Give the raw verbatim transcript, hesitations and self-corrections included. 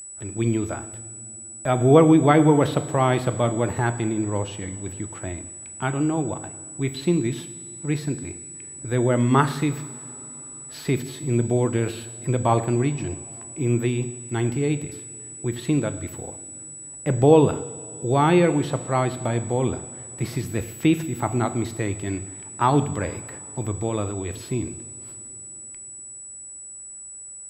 And we knew that. Uh, were we, why we were surprised about what happened in Russia with Ukraine? I don't know why. We've seen this recently. There were massive shifts in the borders in the Balkan region in the nineteen eighties. We've seen that before. Ebola. Why are we surprised by Ebola? This is the fifth, if I'm not mistaken, outbreak of Ebola that we have seen.